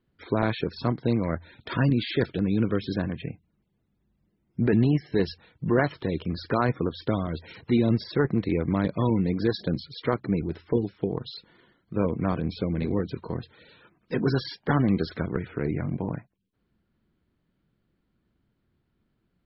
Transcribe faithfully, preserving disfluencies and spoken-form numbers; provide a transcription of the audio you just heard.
flash of something or tiny shift in the universe's energy. Beneath this breathtaking sky full of stars, the uncertainty of my own existence struck me with full force, though not in so many words, of course. It was a stunning discovery for a young boy.